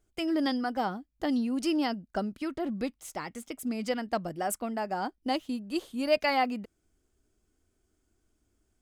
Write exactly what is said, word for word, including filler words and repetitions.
ತಿಂಗ್ಳು ನನ್ ಮಗಾ ತನ್ ಯು.ಜಿ.ನ್ಯಾಗ್ ಕಂಪ್ಯೂಟರ್ ಬಿಟ್ ಸ್ಟ್ಯಾಟಿಸ್ಟಿಕ್ಸ್ ಮೇಜರ್ ಅಂತ ಬದ್ಲಾಸ್ಕೊಂಡಾಗ ನಾ ಹಿಗ್ಗಿ ಹೀರಿಕಾಯ್ ಆಗಿದ್ದೆ.